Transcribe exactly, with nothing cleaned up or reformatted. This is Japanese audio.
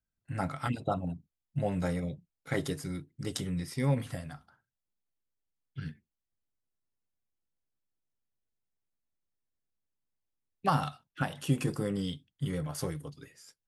なんか、あなたの問題を解決できるんですよ、みたいな。はい。まあ、はい。究極に言えばそういうことです。